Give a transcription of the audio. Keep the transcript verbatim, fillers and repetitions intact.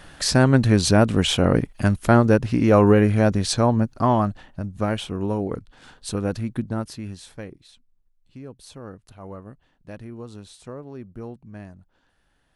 examined his adversary and found that he already had his helmet on and visor lowered, so that he could not see his face. He observed, however, that he was a sturdily built man.